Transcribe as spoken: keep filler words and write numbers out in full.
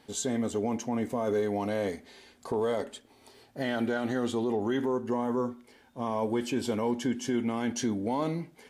the same as a one twenty-five A one A. Correct. And down here is a little reverb driver, uh, which is an zero two two nine two one.